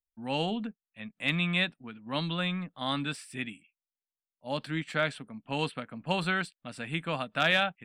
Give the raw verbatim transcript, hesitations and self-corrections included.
rolled, and ending it with Rumbling on the City. All three tracks were composed by composers Masahiko Hataya,